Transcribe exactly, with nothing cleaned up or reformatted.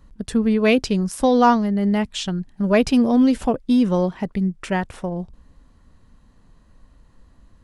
But to be waiting so long in inaction, and waiting only for evil, had been dreadful.